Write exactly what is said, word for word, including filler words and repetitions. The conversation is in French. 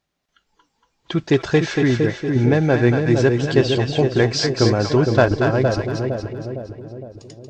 Tout est très fluide, même avec des applications complexes comme un Drupal par exemple.